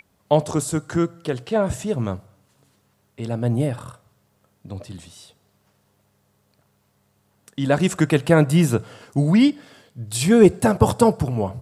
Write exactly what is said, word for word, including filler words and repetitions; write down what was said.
entre ce que quelqu'un affirme et la manière dont il vit. Il arrive que quelqu'un dise « Oui, Dieu est important pour moi ».